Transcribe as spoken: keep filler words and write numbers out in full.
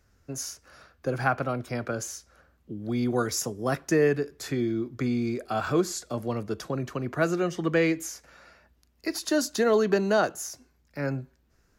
that have happened on campus. We were selected to be a host of one of the twenty twenty presidential debates. It's just generally been nuts. And